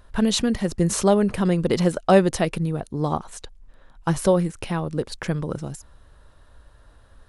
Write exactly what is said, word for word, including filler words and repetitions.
Punishment has been slow in coming, but it has overtaken you at last. I saw his coward lips tremble as I